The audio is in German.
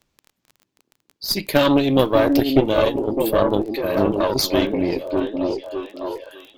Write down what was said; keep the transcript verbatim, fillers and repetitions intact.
Sie kamen immer weiter hinein und fanden keinen Ausweg mehr.